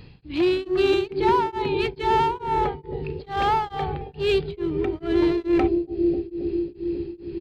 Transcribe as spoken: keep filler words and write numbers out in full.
ভেঙে যায় যা যা কিছু